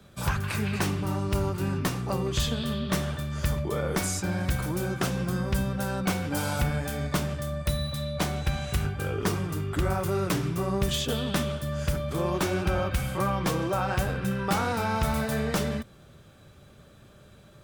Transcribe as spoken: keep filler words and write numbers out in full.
I keep my love in the ocean, where it sank with the moon and the night. Ooh, gravity motion pulled it up from the light in my